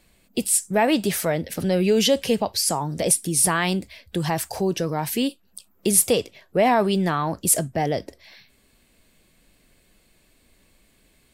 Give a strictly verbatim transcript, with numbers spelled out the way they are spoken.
It's very different from the usual K-pop song that is designed to have choreography. Instead, Where Are We Now is a ballad.